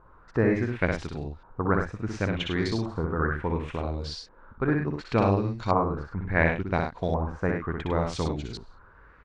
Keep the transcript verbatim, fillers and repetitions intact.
Today's a festival. The rest of the cemetery is also very full of flowers, but it looks dull and colourless compared with that corner sacred to our soldiers.